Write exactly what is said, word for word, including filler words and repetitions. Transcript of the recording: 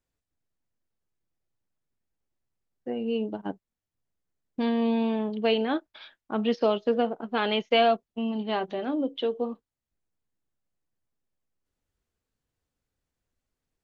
सही बात। हम्म, वही ना। अब रिसोर्सेज आसानी से अब मिल जाते हैं ना बच्चों को।